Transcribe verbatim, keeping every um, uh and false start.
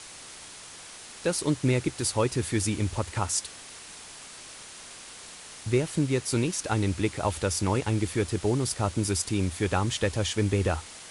Das und mehr gibt es heute für Sie im Podcast. Werfen wir zunächst einen Blick auf das neu eingeführte Bonuskartensystem für Darmstädter Schwimmbäder.